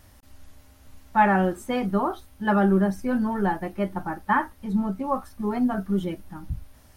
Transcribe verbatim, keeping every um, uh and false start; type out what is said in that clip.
Per al C dos, la valoració nul·la d'aquest apartat és motiu excloent del projecte.